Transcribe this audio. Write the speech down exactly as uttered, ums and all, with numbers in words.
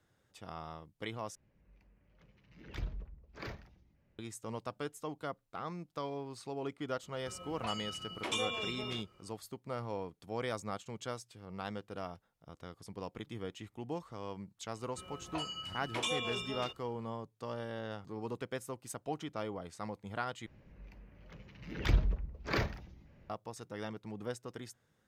ťa prihlási. No tá päťstovka, tam to slovo likvidačné je skôr na mieste, pretože príjmy zo vstupného tvoria značnú časť, najmä teda, tak ako som povedal, pri tých väčších kluboch, časť rozpočtu. Hrať hokej bez divákov, no to je, lebo do tej päťstovky sa počítajú aj samotní hráči. A posledne tak dajme tomu dvesto tristo.